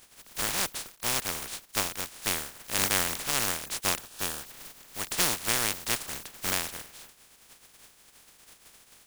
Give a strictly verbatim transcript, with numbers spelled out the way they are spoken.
Perhaps Otto thought of fear and Baron Conrad thought of fear were two very different matters.